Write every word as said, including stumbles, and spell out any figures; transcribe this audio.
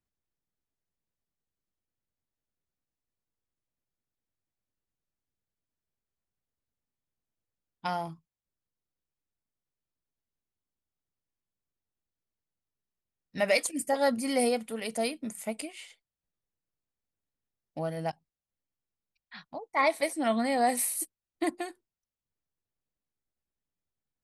اه. ما بقتش مستغرب دي اللي هي بتقول ايه؟ طيب مش فاكر ولا لا؟ هو انت عارف اسم الاغنيه بس؟